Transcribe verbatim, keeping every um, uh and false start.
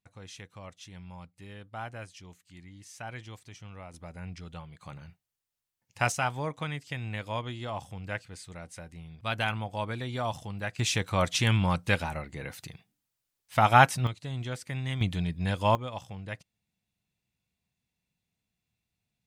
های شکارچی ماده بعد از جفتگیری سر جفتشون رو از بدن جدا میکنن. تصور کنید که نقاب یه آخوندک به صورت زدین و در مقابل یه آخوندک شکارچی ماده قرار گرفتین. فقط نکته اینجاست که نمیدونید نقاب آخوندک